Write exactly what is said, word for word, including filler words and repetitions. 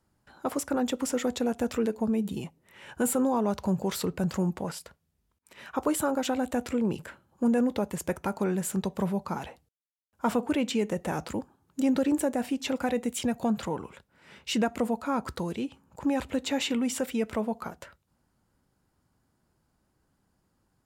a fost când a început să joace la teatrul de comedie, însă nu a luat concursul pentru un post. Apoi s-a angajat la teatrul mic, unde nu toate spectacolele sunt o provocare. A făcut regie de teatru din dorința de a fi cel care deține controlul și de a provoca actorii cum i-ar plăcea și lui să fie provocat.